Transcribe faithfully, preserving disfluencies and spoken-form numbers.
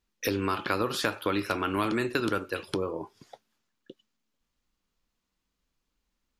El marcador se actualiza manualmente durante el juego.